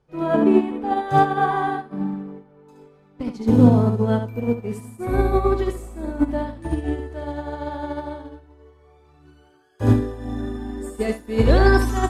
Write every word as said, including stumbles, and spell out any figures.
tua vida. Pede logo a proteção de Santa Rita. Se a esperança